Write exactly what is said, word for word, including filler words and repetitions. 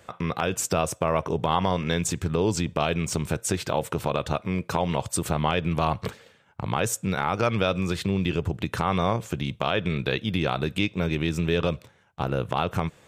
Altstars Barack Obama und Nancy Pelosi Biden zum Verzicht aufgefordert hatten, kaum noch zu vermeiden war. Am meisten ärgern werden sich nun die Republikaner, für die Biden der ideale Gegner gewesen wäre. Alle Wahlkampf